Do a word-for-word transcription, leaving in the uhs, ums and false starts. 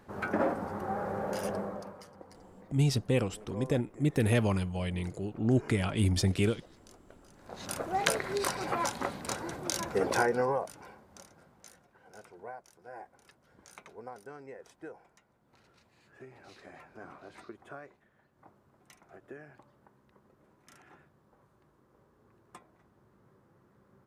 Mihin se perustuu? Miten, miten hevonen voi niin kuin lukea ihmisen kirjoja? Then tighten her up. That's a wrap for that. But we're not done yet still. See? Okay, now that's pretty tight. Right there.